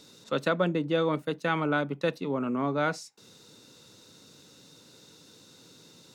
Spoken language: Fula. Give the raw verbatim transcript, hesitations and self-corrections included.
So capanɗe jeegom feccama laabi tati wona nogas.